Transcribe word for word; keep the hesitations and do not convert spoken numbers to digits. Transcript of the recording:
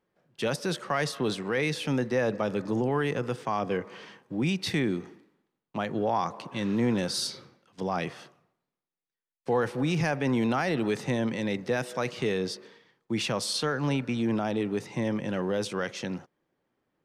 Just as Christ was raised from the dead by the glory of the Father, we too might walk in newness of life. For if we have been united with him in a death like his, we shall certainly be united with him in a resurrection